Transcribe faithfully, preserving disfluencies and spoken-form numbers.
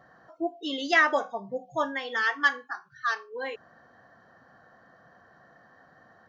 ทุกอิริยาบถของทุกคนในร้านมันสำคัญเว้ย